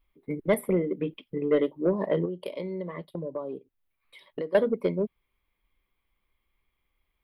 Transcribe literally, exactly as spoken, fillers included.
الناس اللي, بيك... اللي ركبوها قالوا لي كأن معاكي موبايل، لدرجة ان